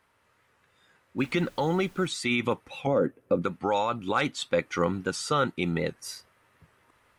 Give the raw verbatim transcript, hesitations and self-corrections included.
We can only perceive a part of the broad light spectrum the Sun emits.